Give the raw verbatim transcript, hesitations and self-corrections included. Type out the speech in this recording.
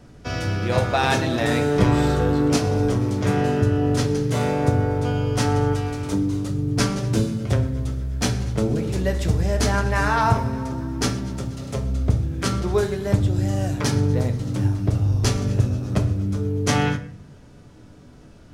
Your body language the way you let your hair down now, the way you let your hair down.